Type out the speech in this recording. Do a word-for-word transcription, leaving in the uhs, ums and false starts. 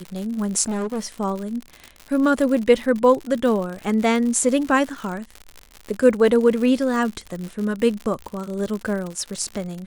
evening, when snow was falling, her mother would bid her bolt the door, and then, sitting by the hearth, the good widow would read aloud to them from a big book while the little girls were spinning.